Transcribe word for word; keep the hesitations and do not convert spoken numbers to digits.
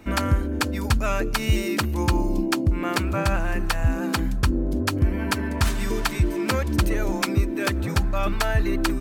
You are evil, Mambala. Mm, you did not tell me that you are married to